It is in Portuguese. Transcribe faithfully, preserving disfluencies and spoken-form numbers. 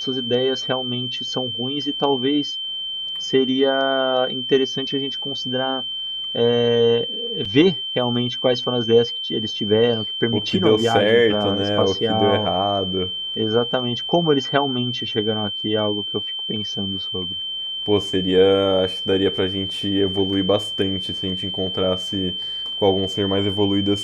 suas ideias realmente são ruins e talvez seria interessante a gente considerar é, ver realmente quais foram as ideias que eles tiveram, que permitiram a viagem para né? espacial. O que deu errado. Exatamente, como eles realmente chegaram aqui é algo que eu fico pensando sobre. Pô, seria, acho que daria pra gente evoluir bastante se a gente encontrasse com algum ser mais evoluído